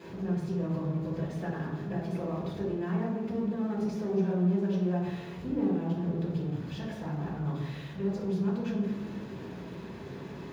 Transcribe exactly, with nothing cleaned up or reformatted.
nám stihne okolným potrestaná. Bratislava odtedy nájavne kriminálna nacistov už veľmi nezažíva iné vážne útoky, však stále áno. Viac už s Matúšom